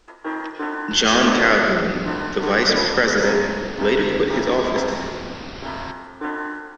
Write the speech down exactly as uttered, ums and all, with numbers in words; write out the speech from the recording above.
John Calhoun, the vice president, later quit his office.